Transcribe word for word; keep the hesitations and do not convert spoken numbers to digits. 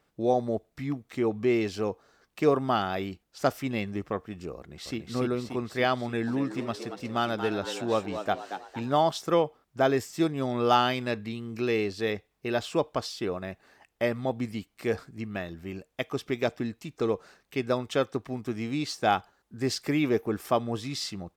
uomo più che obeso, che ormai sta finendo i propri giorni. Sì, noi lo incontriamo nell'ultima settimana della sua vita. Il nostro dà lezioni online di inglese e la sua passione è Moby Dick di Melville. Ecco spiegato il titolo che da un certo punto di vista descrive quel famosissimo